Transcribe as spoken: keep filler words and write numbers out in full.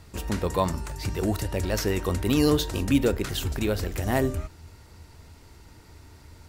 punto com. Si te gusta esta clase de contenidos, te invito a que te suscribas al canal